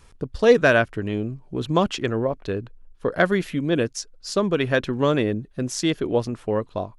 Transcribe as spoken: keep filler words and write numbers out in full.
The play that afternoon was much interrupted. For every few minutes, somebody had to run in and see if it wasn't four o'clock.